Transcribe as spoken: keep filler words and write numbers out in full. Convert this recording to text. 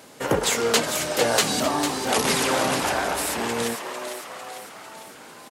truth, yeah, I know that we all have fear.